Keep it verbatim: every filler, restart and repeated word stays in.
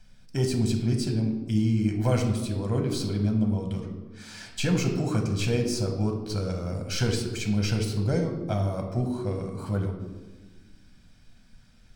этим утеплителем и важностью его роли в современном аутдоре. Чем же пух отличается от э, шерсти? Почему я шерсть ругаю, а пух э, хвалю?